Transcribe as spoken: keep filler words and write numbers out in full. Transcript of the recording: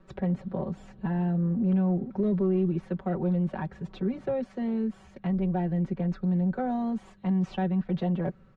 principles. Um, you know, globally, we support women's access to resources, ending violence against women and girls, and striving for gender